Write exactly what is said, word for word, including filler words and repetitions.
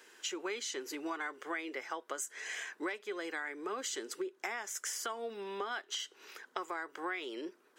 situations. We want our brain to help us regulate our emotions. We ask so much of our brain